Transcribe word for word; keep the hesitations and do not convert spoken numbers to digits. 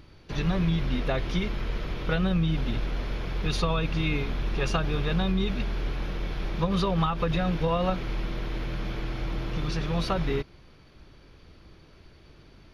De Namibe, daqui para Namibe. Pessoal aí que quer saber onde é Namibe, vamos ao mapa de Angola, que vocês vão saber.